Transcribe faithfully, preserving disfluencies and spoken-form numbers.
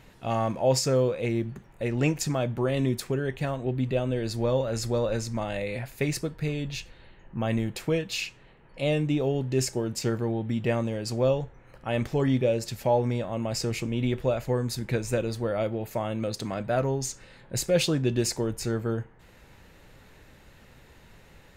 Um, also, a a link to my brand new Twitter account will be down there as well, as well as my Facebook page, my new Twitch, and the old Discord server will be down there as well. I implore you guys to follow me on my social media platforms because that is where I will find most of my battles, especially the Discord server.